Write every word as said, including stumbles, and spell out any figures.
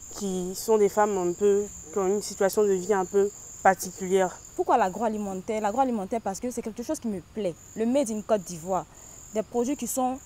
qui sont des femmes un peu, qui ont une situation de vie un peu particulière. Pourquoi l'agroalimentaire? L'agroalimentaire parce que c'est quelque chose qui me plaît. Le Made in Côte d'Ivoire, des produits qui sont